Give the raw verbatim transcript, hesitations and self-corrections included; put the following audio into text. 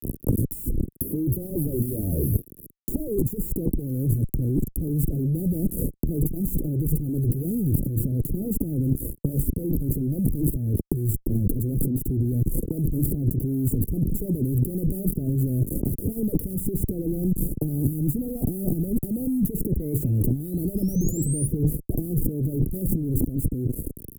Rebar Radio. So it's just stop by our page, posed another protest uh, this time of the grave of uh, Charles Darwin, where spring heating one point five is dead, as a reference to the uh, one point five degrees of temperature that we've gone above. There's uh, a climate crisis going on, uh, and you know what, I, I'm, on, I'm on just the first side. I am, I know that might be controversial, but I feel very personally responsible